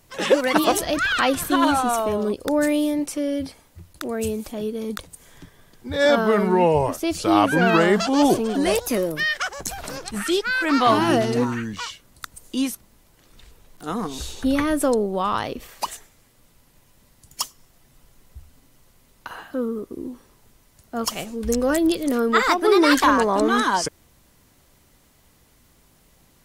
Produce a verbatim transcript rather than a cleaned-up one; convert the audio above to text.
He's a Pisces. He's family oriented. Orientated. Nebenrohr. Um, Sabenrabu. Little. Ziekrimbo. He's. Oh. He has a wife. Oh. Okay, well then go ahead and get to know him. We'll probably leave him alone.